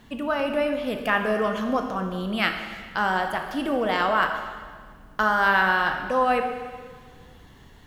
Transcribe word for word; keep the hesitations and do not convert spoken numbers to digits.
ด้วยด้วยเหตุการณ์โดยรวมทั้งหมดตอนนี้เนี่ยจากที่ดูแล้วอ่ะโดย